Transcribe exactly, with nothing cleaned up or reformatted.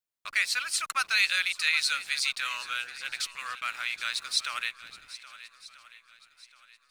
Okay, so let's talk about the early days of Visitome and, and explore about how you guys got started.